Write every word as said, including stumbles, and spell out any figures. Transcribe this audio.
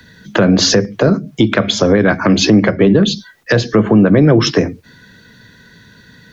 Transsepte i capçalera amb cinc capelles, és profundament auster.